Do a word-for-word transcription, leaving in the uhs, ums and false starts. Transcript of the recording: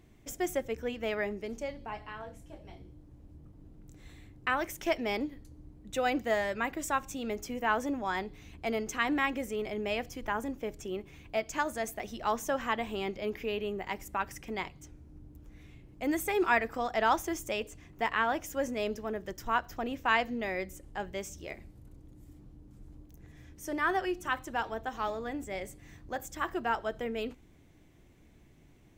Specifically, they were invented by Alex Kipman. Alex Kipman joined the Microsoft team in two thousand one, and in Time magazine in May of two thousand fifteen, it tells us that he also had a hand in creating the Xbox Kinect. In the same article, it also states that Alex was named one of the top twenty-five nerds of this year. So now that we've talked about what the HoloLens is, let's talk about what their main